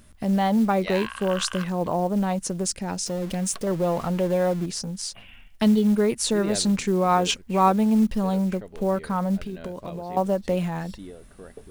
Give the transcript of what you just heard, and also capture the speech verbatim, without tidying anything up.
And then, by yeah. great force, they held all the knights of this castle against their will under their obeisance, and in great service and truage, robbing and pilling the poor common people of all that they had.